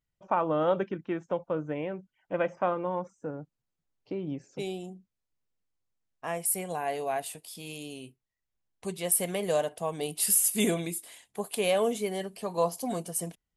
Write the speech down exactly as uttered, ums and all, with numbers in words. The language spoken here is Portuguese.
falando, aquilo que eles estão fazendo, aí vai se falar, nossa, que isso. Sim. Ai, sei lá, eu acho que podia ser melhor atualmente os filmes, porque é um gênero que eu gosto muito. Eu sempre